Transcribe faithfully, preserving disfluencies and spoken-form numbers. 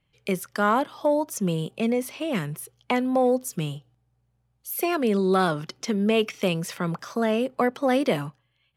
is God holds me in His hands and molds me. Sammy loved to make things from clay or Play-Doh,